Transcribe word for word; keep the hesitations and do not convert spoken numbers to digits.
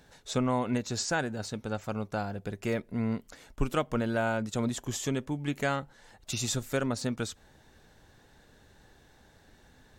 sono necessarie da sempre da far notare, perché mh, purtroppo nella, diciamo, discussione pubblica ci si sofferma sempre